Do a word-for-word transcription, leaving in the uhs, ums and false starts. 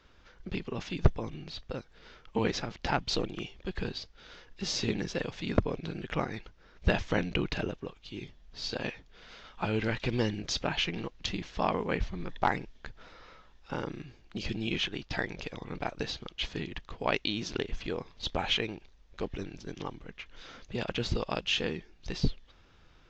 and people offer you the bonds, but always have tabs on you, because as soon as they offer you the bond and decline, their friend will teleblock you. So I would recommend splashing not too far away from a bank. Um, you can usually tank it on about this much food quite easily if you're splashing goblins in Lumbridge. But yeah, I just thought I'd show this